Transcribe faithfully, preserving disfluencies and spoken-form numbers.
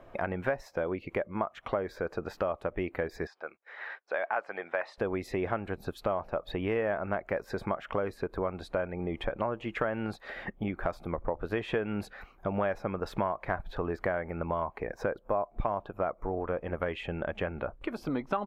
an investor, we could get much closer to the startup ecosystem. So as an investor, we see hundreds of startups a year, and that gets us much closer to understanding new technology trends, new customer propositions, and where some of the smart capital is going in the market. So it's part of that broader innovation agenda. Give us some examples